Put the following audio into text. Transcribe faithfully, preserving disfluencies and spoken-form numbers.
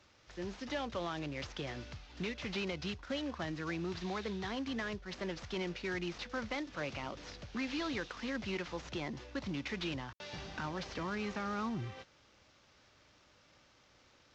That don't belong in your skin. Neutrogena Deep Clean Cleanser removes more than ninety-nine percent of skin impurities to prevent breakouts. Reveal your clear, beautiful skin with Neutrogena. Our story is our own.